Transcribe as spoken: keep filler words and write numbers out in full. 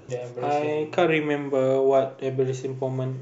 I can't remember what embarrassing moment